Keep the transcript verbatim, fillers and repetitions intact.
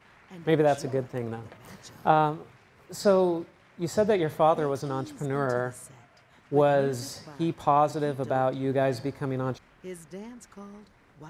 Maybe that's a good thing, though. Um, so you said that your father was an entrepreneur. Was he positive about you guys becoming entrepreneurs? His dance called